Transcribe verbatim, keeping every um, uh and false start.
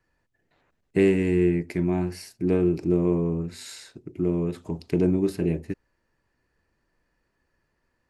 Eh, ¿qué más? Los, los, los cócteles me gustaría que